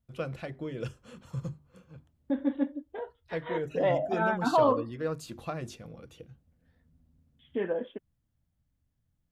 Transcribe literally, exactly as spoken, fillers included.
赚太贵了，太贵了，它一对，个那呃，么然后小的一个要几块钱，我的天！是的，是。